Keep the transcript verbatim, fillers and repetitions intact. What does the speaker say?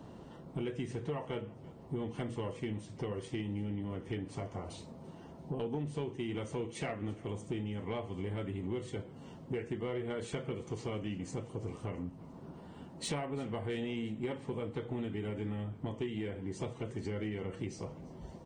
التي ستعقد يوم خمسة وعشرين وستة وعشرين يونيو ألفين وتسعة عشر، وأضم صوتي إلى صوت شعبنا الفلسطيني الرافض لهذه الورشة باعتبارها الشق الاقتصادي لصفقة القرن. شعبنا البحريني يرفض أن تكون بلادنا مطية لصفقة تجارية رخيصة.